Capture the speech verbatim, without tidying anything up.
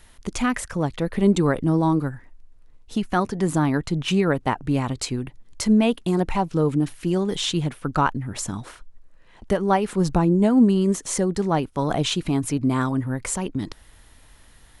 The tax collector could endure it no longer. He felt a desire to jeer at that beatitude, to make Anna Pavlovna feel that she had forgotten herself, that life was by no means so delightful as she fancied now in her excitement.